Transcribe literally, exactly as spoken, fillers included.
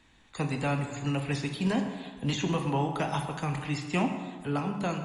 Candidat ny volana Filaisakina ny somavim-bahoaka afaka andro Kristian lamtany